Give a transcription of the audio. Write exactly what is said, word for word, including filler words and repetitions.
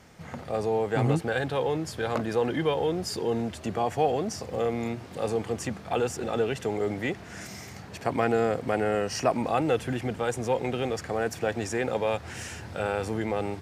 Also wir haben mhm. das Meer hinter uns, wir haben die Sonne über uns und die Bar vor uns. Ähm, also im Prinzip alles in alle Richtungen irgendwie. Ich habe meine, meine Schlappen an, natürlich mit weißen Socken drin, das kann man jetzt vielleicht nicht sehen, aber äh, so wie man